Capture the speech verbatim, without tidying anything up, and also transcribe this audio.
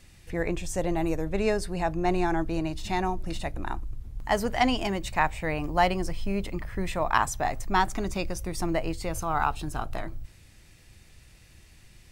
If you're interested in any other videos, we have many on our B and H channel. Please check them out. As with any image capturing, lighting is a huge and crucial aspect. Matt's going to take us through some of the H D S L R options out there.